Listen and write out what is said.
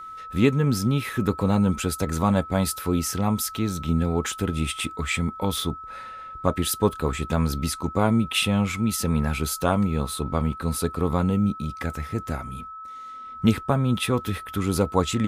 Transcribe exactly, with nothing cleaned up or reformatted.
W jednym z nich, dokonanym przez tak zwane państwo islamskie, zginęło czterdzieści osiem osób. Papież spotkał się tam z biskupami, księżmi, seminarzystami, osobami konsekrowanymi i katechetami. Niech pamięć o tych, którzy zapłacili